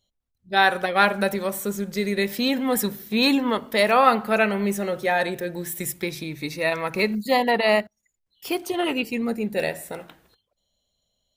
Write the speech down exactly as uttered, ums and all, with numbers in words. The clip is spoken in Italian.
Guarda, guarda, ti posso suggerire film su film, però ancora non mi sono chiari i tuoi gusti specifici, eh, ma che genere, che genere di film ti interessano?